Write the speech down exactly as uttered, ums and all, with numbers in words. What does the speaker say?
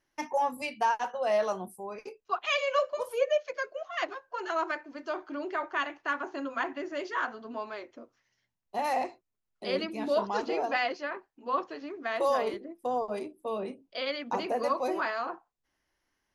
Convidado ela, não foi? Ele não convida e fica com raiva quando ela vai com o Vitor Krum, que é o cara que estava sendo mais desejado do momento. É. Ele, ele morto de inveja, ela. morto de inveja foi, ele. Foi, foi. Ele brigou depois, com ela.